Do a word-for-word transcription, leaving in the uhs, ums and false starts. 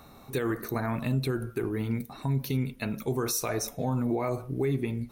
Derek Clown entered the ring honking an oversized horn while waving.